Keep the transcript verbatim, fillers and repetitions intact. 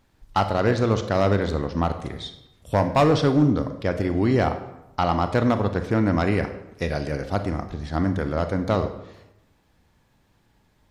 a través de los cadáveres de los mártires. Juan Pablo segundo, que atribuía a la materna protección de María, era el día de Fátima, precisamente el del atentado,